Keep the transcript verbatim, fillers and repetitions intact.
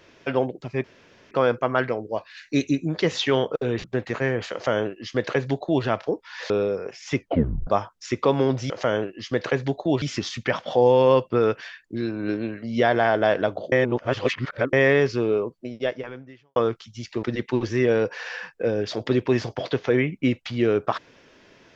Tu as fait quand même pas mal d'endroits. Et, et une question euh, d'intérêt, enfin, je m'intéresse beaucoup au Japon. Euh, c'est bah, c'est comme on dit, enfin, je m'intéresse beaucoup aussi, c'est super propre. euh, le- Il y a la, la, la grosse euh, il y a, il y a même des gens euh, qui disent qu'on peut déposer, euh, euh, on peut déposer son portefeuille et puis euh, partir